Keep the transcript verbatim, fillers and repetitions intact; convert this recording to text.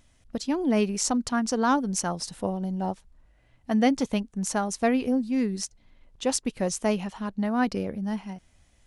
But young ladies sometimes allow themselves to fall in love, and then to think themselves very ill-used, just because they have had no idea in their head.